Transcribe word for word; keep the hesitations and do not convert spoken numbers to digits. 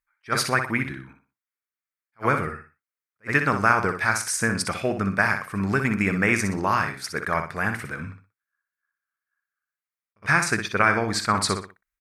just like we do. However, they didn't allow their past sins to hold them back from living the amazing lives that God planned for them. A passage that I've always found so